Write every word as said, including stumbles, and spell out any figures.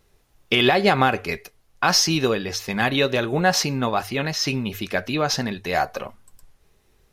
El Haya Market ha sido el escenario de algunas innovaciones significativas en el teatro.